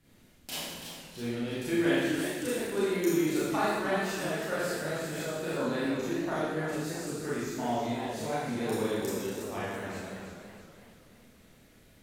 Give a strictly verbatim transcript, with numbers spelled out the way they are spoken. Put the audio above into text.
So you'll need two wrenches. Typically you use a pipe wrench and a crescent wrench or something, or maybe two pipe wrenches. This is a pretty small unit, so I can get away with just a pipe wrench.